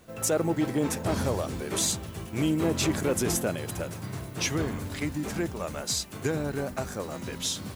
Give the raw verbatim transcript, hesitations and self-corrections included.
წარმოგიდგენთ ახალ ამბებს ნინა ჩიხრაძესთან ერთად. ჩვენ ვხედით რეკლამას და არა ახალ ამბებს.